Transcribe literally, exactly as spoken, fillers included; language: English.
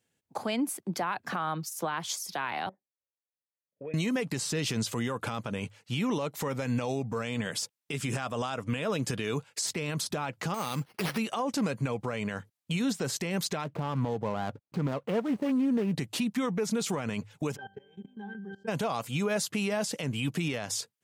Quince.com slash style. When you make decisions for your company, you look for the no-brainers. If you have a lot of mailing to do, Stamps dot com is the ultimate no-brainer. Use the Stamps dot com mobile app to mail everything you need to keep your business running with eighty-nine percent off U S P S and U P S.